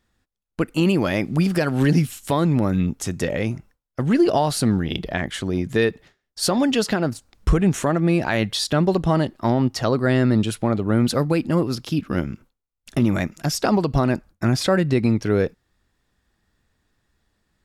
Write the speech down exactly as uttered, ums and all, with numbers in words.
But anyway, we've got a really fun one today. A really awesome read, actually, that someone just kind of put in front of me. I had stumbled upon it on Telegram in just one of the rooms. Or wait, no, it was a Keat room. Anyway, I stumbled upon it and I started digging through it.